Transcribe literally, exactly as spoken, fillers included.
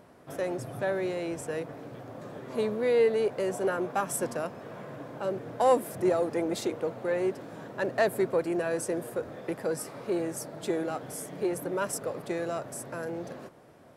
Things very easy. He really is an ambassador um, of the Old English Sheepdog breed, and everybody knows him for, because he is Dulux. He is the mascot of Dulux, and